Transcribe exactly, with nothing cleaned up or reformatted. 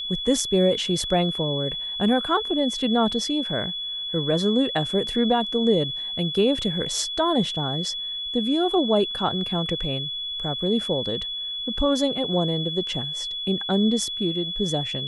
With this spirit she sprang forward, and her confidence did not deceive her. Her resolute effort threw back the lid and gave to her astonished eyes the view of a white cotton counterpane, properly folded, reposing at one end of the chest, in undisputed possession.